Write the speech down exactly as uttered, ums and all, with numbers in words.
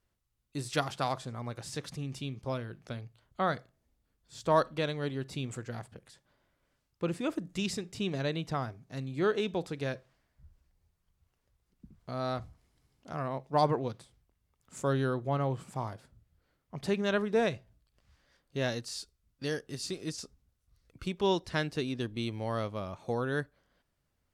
is Josh Doctson on like a sixteen-team player thing. All right, start getting ready your team for draft picks. But if you have a decent team at any time and you're able to get, uh, I don't know, Robert Woods for your one oh five, I'm taking that every day. Yeah, it's there. It's it's people tend to either be more of a hoarder